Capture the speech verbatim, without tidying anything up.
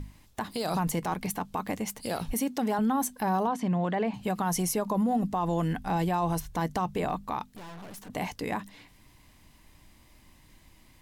Kansi tarkistaa paketista. Joo. Ja sitten on vielä nas, äh, lasinuudeli, joka on siis joko mungpavun äh, jauhosta tai tapioca-jauhoista tehtyjä.